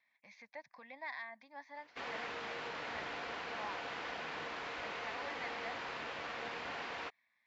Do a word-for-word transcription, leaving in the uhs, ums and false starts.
الستات كلنا قاعدين مثلًا في التلفزيون قاعدين بنسمع التناول ده